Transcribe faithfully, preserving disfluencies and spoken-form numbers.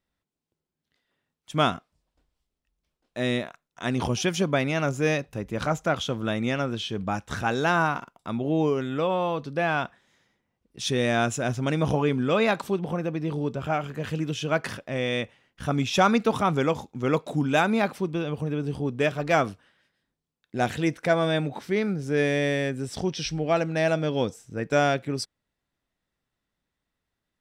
תשמע, אני חושב שבעניין הזה, אתה התייחסת עכשיו לעניין הזה שבהתחלה אמרו, לא, אתה יודע, שהסמנים האחוריים לא יעקפו את מכונית הבטיחות, אחר כך החליטו שרק אה, חמישה מתוכם, ולא, ולא כולם יעקפו את מכונית הבטיחות. דרך אגב, להחליט כמה מהם מוקפים, זה, זה זכות ששמורה למנהל המרוץ. זה הייתה כאילו...